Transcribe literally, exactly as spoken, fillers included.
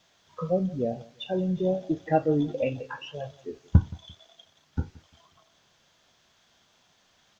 Columbia, Challenger, Discovery and Atlantis.